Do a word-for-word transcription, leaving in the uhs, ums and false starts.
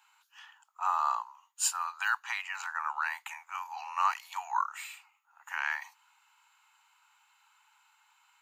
Um, so their pages are going to rank in Google, not yours. Okay?